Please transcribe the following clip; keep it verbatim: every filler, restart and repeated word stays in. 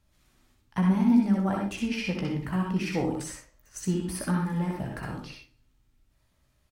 A man in a white t-shirt and khaki shorts sleeps on a leather couch.